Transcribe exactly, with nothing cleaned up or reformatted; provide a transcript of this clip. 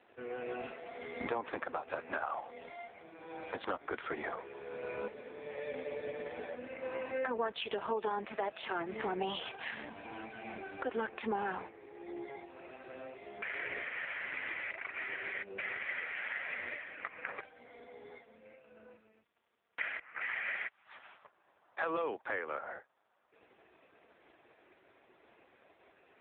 Don't think about that now. It's not good for you. I want you to hold on to that charm for me. Good luck tomorrow. Hello, Paler.